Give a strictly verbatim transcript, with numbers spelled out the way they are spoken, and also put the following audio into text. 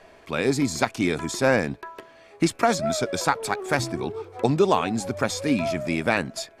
players is Zakir Hussain. His presence at the Saptak Festival underlines the prestige of the event.